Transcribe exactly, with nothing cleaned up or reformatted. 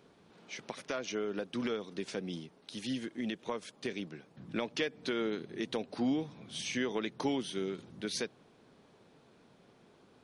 Je partage la douleur des familles qui vivent une épreuve terrible. L'enquête est en cours sur les causes de cette